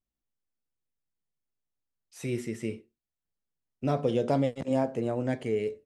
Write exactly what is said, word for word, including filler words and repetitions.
Sí, sí, sí. No, pues yo también tenía, tenía una que